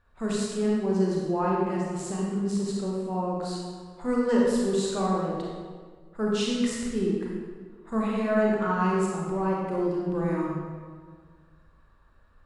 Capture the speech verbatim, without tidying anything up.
Her skin was as white as the San Francisco fogs. Her lips were scarlet, her cheeks pink, her hair and eyes a bright golden brown.